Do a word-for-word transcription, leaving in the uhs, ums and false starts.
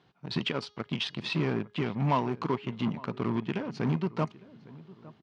А сейчас практически все те малые крохи денег, которые выделяются, они идут там.